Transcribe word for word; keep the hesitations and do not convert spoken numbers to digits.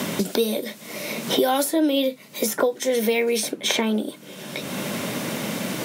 big. He also made his sculptures very shiny.